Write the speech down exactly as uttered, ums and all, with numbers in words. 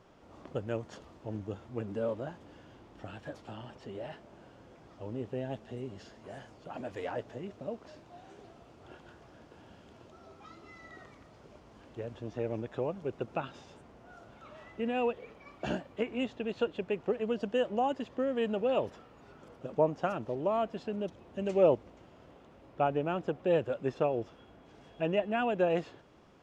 The note on the window there, private party, yeah, only V I Ps, yeah, so I'm a V I P, folks. The entrance here on the corner with the bath. You know, it, it used to be such a big brewery. It was the largest brewery in the world at one time, the largest in the in the world by the amount of beer that they sold. And yet nowadays,